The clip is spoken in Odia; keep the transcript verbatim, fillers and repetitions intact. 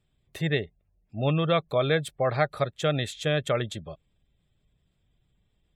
ଥିରେ ମୁନୁର କଲେଜ୍ ପଢ଼ା ଖର୍ଚ୍ଚ ନିଶ୍ଚୟ ଚଳିଯିବ ।